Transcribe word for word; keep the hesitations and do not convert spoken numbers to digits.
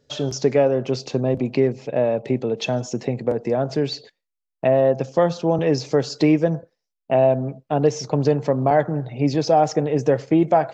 questions together just to maybe give uh, people a chance to think about the answers. Uh, the first one is for Stephen, um, and this comes in from Martin. He's just asking, is there feedback